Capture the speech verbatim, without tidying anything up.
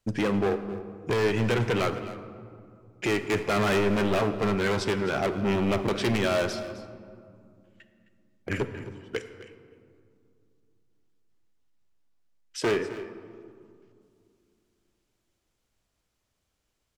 un tiempo de interestelar que, que están ahí en el lado, pero no así, en, la, en las proximidades. Sí.